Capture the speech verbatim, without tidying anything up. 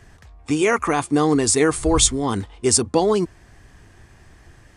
The aircraft known as Air Force One is a Boeing